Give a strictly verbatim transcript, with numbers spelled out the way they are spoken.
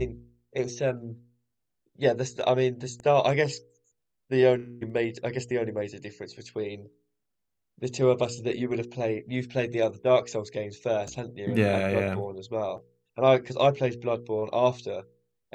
it's um yeah. This I mean the start. I guess the only made I guess the only major difference between the two of us is that you would have played you've played the other Dark Souls games first, haven't you? And, Yeah, and yeah. Bloodborne as well. And I because I played Bloodborne after